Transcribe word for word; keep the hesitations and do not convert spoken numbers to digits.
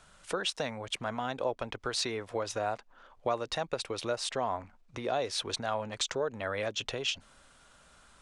First thing which my mind opened to perceive was that, while the tempest was less strong, the ice was now in extraordinary agitation.